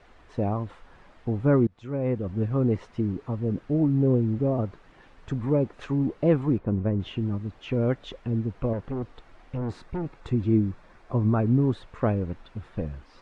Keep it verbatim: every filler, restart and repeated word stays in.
self, or very dread of the honesty of an all-knowing God to break through every convention of the church and the pulpit and speak to you of my most private affairs.